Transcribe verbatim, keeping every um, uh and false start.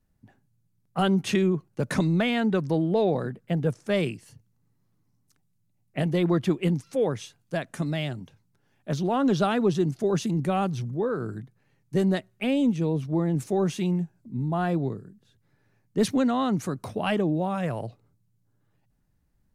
unto the command of the Lord and to faith. And they were to enforce that command. As long as I was enforcing God's word, then the angels were enforcing my words. This went on for quite a while.